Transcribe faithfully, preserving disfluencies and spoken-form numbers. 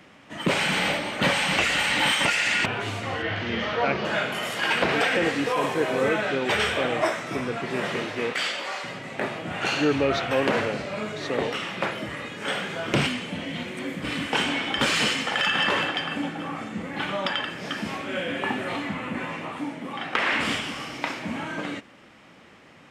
It's going to be centric load built uh, in the position that you're most vulnerable. So